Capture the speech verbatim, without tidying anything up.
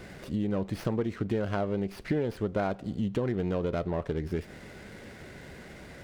you know, to somebody who didn't have an experience with that, you don't even know that that market exists.